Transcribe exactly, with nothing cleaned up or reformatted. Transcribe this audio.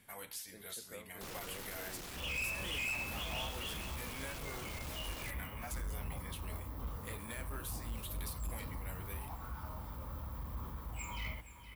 I went to see the Justice League games without you guys. I always, it never, and when I say this, I mean this really, it never seems to disappoint me whenever they